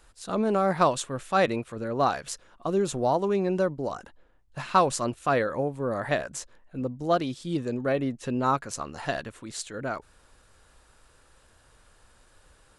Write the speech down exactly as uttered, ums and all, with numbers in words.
Some in our house were fighting for their lives, others wallowing in their blood. The house on fire over our heads, and the bloody heathen ready to knock us on the head if we stirred out.